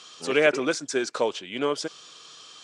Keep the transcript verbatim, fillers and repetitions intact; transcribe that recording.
So they have to listen to his culture. You know what I'm saying?